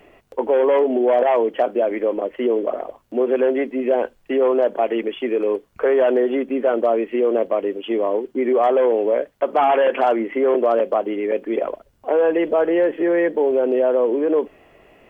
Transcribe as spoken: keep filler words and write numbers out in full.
အကုန်လုံးမူဝါဒကိုချပြပြီးတော့မှစီယုံသွားတာပါမွတ်စလင်ကြီးတည်ဆန်းစီယုံတဲ့ပါတီမရှိသလိုခရစ်ယာန်ကြီးတည်ဆန်းသွားပြီးစီယုံတဲ့ပါတီမရှိပါဘူးပြည်သူအလုံးကိုပဲအသားတည်းထားပြီးစီယုံသွားတဲ့ပါတီတွေပဲတွေ့ရပါတယ် အန် အယ် ဒီ ပါတီရဲ့စီယုံရေးပုံစံတွေကတော့ဦးဇင်းတို့